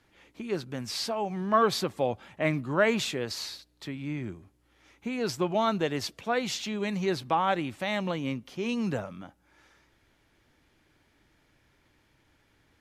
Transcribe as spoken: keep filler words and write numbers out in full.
He has been so merciful and gracious to you. He is the one that has placed you in His body, family, and kingdom.